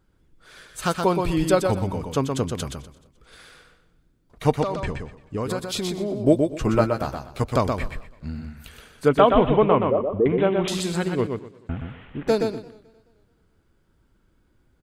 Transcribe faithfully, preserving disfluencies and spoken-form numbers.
사건 피의자 검거 점점점 겹다운표 여자친구 목 졸랐다 겹다운표. 음. 다운표 두 번 나옵니다. 냉장고 시신 살인 것. 일단